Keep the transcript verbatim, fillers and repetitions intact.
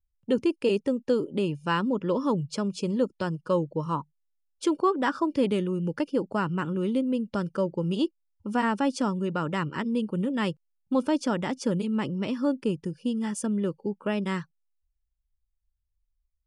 được thiết kế tương tự để vá một lỗ hổng trong chiến lược toàn cầu của họ. Trung Quốc đã không thể đẩy lùi một cách hiệu quả mạng lưới liên minh toàn cầu của Mỹ và vai trò người bảo đảm an ninh của nước này, một vai trò đã trở nên mạnh mẽ hơn kể từ khi Nga xâm lược Ukraine.